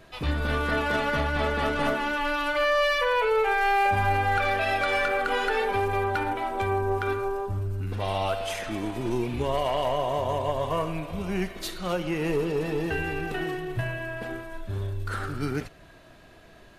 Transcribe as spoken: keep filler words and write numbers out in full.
마추망 물차에 그